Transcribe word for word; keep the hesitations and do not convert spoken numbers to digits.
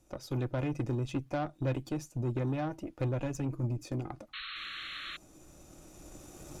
sulle pareti delle città la richiesta degli alleati per la resa incondizionata.